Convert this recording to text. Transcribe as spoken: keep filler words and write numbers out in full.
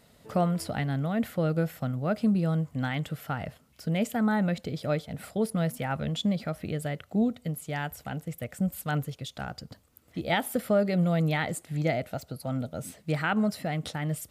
Willkommen zu einer neuen Folge von Working Beyond nine to five. Zunächst einmal möchte ich euch ein frohes neues Jahr wünschen. Ich hoffe, ihr seid gut ins Jahr zwanzig sechsundzwanzig gestartet. Die erste Folge im neuen Jahr ist wieder etwas Besonderes. Wir haben uns für ein kleines